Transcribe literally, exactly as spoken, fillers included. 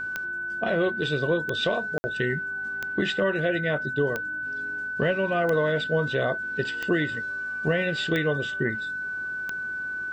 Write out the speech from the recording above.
I hope this is a local softball team. We started heading out the door. Randall and I were the last ones out. It's freezing. Rain and sleet on the streets.